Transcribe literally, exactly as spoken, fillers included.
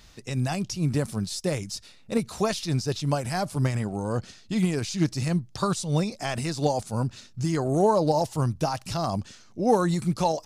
in nineteen different states. Any questions that you might have for Manny Arora, you can either shoot it to him personally at his law firm, the aurora law firm dot com, or you can call